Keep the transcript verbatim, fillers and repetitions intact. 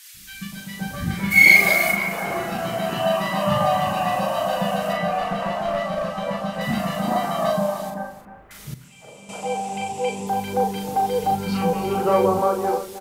Załamania